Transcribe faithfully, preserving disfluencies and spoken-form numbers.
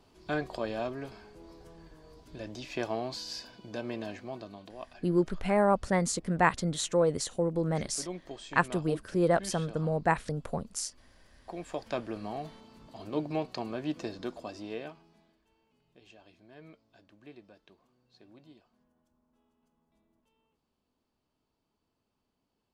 Incroyable la différence d'aménagement d'un endroit. We will prepare our plans to combat and destroy this horrible menace after we have cleared up some of the more baffling points. Confortablement en augmentant ma vitesse de croisière et j'arrive même à doubler les bateaux, c'est vous dire.